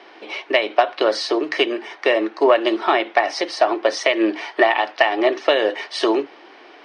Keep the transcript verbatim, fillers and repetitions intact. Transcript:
ได้ปรับตัวสูงขึ้นเกินกว่า หนึ่งร้อยแปดสิบสองเปอร์เซ็นต์ และอัตราเงินเฟ้อสูง